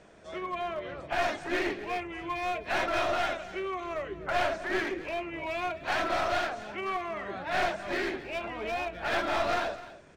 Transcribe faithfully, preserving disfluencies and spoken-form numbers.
Who are we? S P! What do we want? M L S! Who are we? S P! What do we want? M L S! Who are we? S P! What do we want? M L S!